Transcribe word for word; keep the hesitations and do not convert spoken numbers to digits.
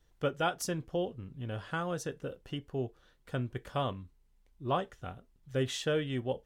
But that's important. You know, how is it that people can become like that? They show you what